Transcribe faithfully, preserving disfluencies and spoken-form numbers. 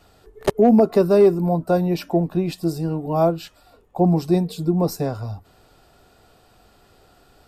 Uma cadeia de montanhas com cristas irregulares como os dentes de uma serra.